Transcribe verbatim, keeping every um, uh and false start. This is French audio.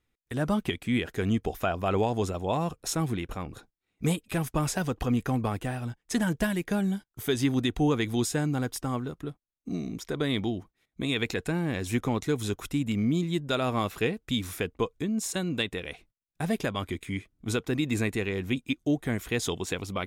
La Banque Q est reconnue pour faire valoir vos avoirs sans vous les prendre. Mais quand vous pensez à votre premier compte bancaire, tu sais, dans le temps à l'école, là, vous faisiez vos dépôts avec vos scènes dans la petite enveloppe. Là. Hum, c'était bien beau. Mais avec le temps, ce vieux compte-là vous a coûté des milliers de dollars en frais, puis vous ne faites pas une scène d'intérêt. Avec la Banque Q, vous obtenez des intérêts élevés et aucun frais sur vos services bancaires.